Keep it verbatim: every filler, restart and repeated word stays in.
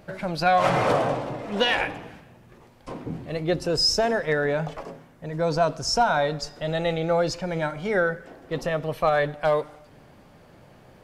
comes out that, and it gets a center area, and it goes out the sides, and then any noise coming out here gets amplified out